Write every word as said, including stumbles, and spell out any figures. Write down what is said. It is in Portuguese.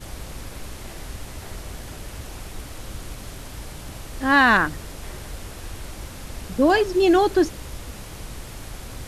Ah, dois minutos.